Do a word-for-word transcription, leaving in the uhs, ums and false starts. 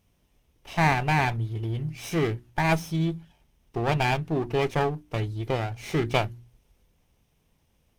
帕纳米林是巴西伯南布哥州的一个市镇。